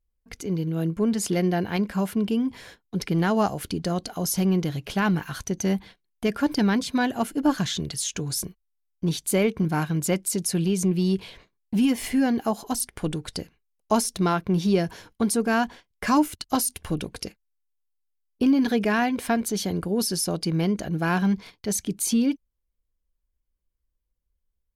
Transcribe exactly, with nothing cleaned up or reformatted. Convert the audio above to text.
in den neuen Bundesländern einkaufen ging und genauer auf die dort aushängende Reklame achtete, der konnte manchmal auf Überraschendes stoßen. Nicht selten waren Sätze zu lesen wie »Wir führen auch Ostprodukte«, »Ostmarken hier« und sogar »Kauft Ostprodukte«. In den Regalen fand sich ein großes Sortiment an Waren, das gezielt